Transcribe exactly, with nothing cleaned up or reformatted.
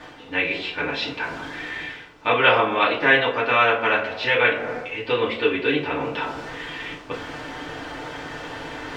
嘆き悲しんだ。アブラハムは遺体の傍らから立ち上がり、ヘトの人々に頼んだ。